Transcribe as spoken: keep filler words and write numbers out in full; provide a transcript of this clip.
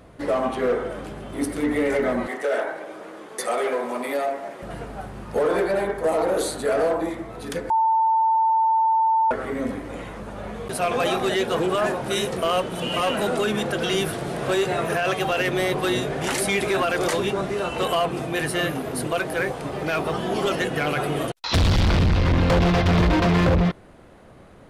काम च इस तरीके ने काम किया सारे लोग मनिया और ये कहने प्रोग्रेस ज्यादा होती जितने किसान भाइयों को ये कहूँगा कि आप आपको कोई भी तकलीफ कोई हेल के बारे में कोई सीड के बारे में होगी तो आप मेरे से संपर्क करें, मैं आपका पूरा ध्यान रखूँगा।